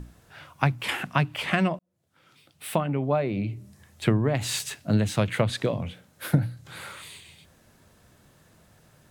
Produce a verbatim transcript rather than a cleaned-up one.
I, ca- I cannot find a way to rest unless I trust God.